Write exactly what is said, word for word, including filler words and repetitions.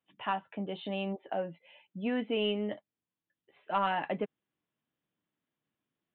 past conditionings of using uh, a different